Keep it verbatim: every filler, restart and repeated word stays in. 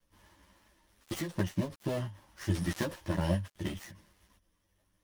Сейчас начнется шестьдесят вторая встреча.